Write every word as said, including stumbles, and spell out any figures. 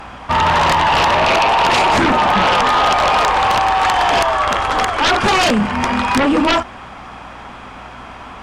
Okay, well, you want